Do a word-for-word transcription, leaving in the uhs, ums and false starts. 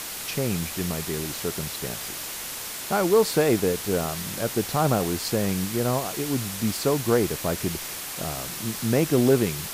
changed in my daily circumstances. I will say that um, at the time I was saying, you know, it would be so great if I could uh, make a living